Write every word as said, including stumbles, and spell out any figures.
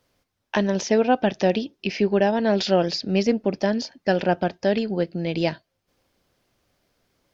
En el seu repertori hi figuraven els rols més importants del repertori wagnerià.